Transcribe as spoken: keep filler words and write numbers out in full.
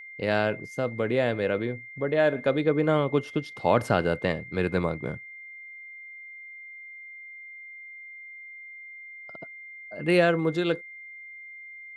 यार सब बढ़िया है मेरा भी। बट यार कभी कभी ना कुछ कुछ थॉट्स आ जाते हैं मेरे दिमाग में। अरे यार मुझे लग